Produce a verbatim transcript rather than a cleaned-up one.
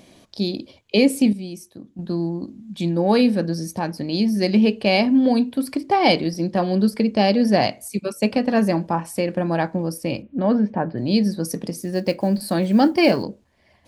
que esse visto do, de noiva dos Estados Unidos, ele requer muitos critérios. Então, um dos critérios é, se você quer trazer um parceiro para morar com você nos Estados Unidos, você precisa ter condições de mantê-lo.